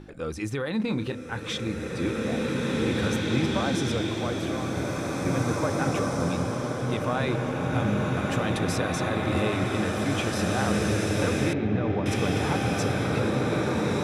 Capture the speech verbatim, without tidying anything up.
Those. Is there anything we can actually do? Because these prices are quite strong. I mean, they're quite natural. I mean, if I am um, trying to assess how to behave in a future scenario, I don't really know what's going to happen to them.